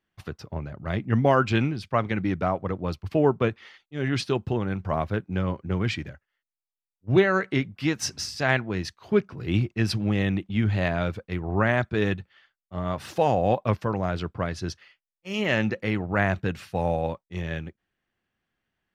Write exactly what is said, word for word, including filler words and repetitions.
profit on that, right? Your margin is probably going to be about what it was before, but you know, you're still pulling in profit. No, no issue there. Where it gets sideways quickly is when you have a rapid uh, fall of fertilizer prices and a rapid fall in